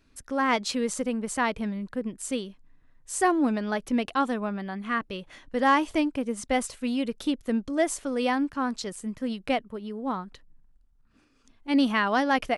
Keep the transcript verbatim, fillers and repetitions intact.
was glad she was sitting beside him and couldn't see. Some women like to make other women unhappy, but I think it is best for you to keep them blissfully unconscious until you get what you want. Anyhow, I like that